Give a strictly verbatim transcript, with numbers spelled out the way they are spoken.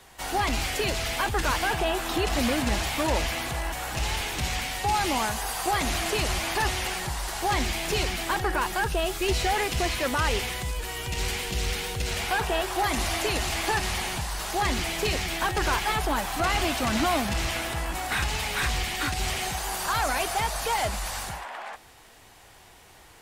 One, two, uppercut. Okay, keep the movement full. Four more. One, two, hook. One, two, uppercut. Okay, be sure to twist your body. Okay, one, two, hook. One, two, uppercut. Last one, drive each one home. Alright, that's good.